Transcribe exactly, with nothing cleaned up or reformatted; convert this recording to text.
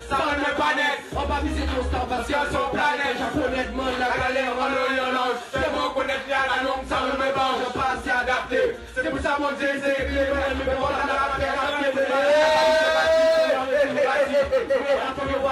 Ça va me panette, on va visiter nos stars parce qu'il y a son planète. Japonais demande la galère, on le yolonge. C'est bon connaître la langue, ça me met bon. Je passe à adapter. C'est pour ça mon Dieu, c'est les mêmes, mais voilà la paix, la paix.